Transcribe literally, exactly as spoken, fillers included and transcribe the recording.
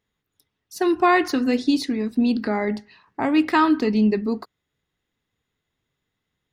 Some parts of the history of Midgard are recounted in the book.